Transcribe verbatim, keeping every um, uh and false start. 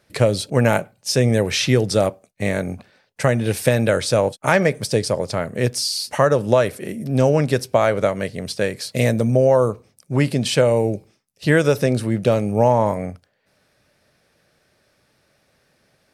because we're not sitting there with shields up and trying to defend ourselves. I make mistakes all the time. It's part of life. No one gets by without making mistakes. And the more we can show, here are the things we've done wrong,